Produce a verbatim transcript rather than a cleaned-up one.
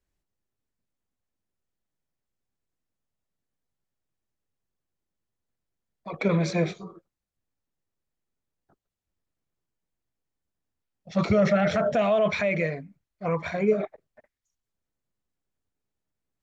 أو كمسافة. فكرة فأخدت أقرب حاجة يعني. أقرب حاجة.